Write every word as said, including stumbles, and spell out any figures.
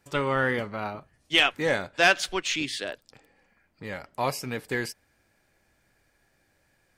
to worry about. Yeah, yeah. That's what she said. Yeah. Austin, if there's